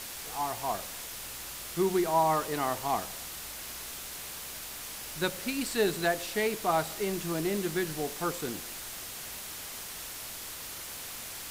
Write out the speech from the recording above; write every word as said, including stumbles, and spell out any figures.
our heart, who we are in our heart. The pieces that shape us into an individual person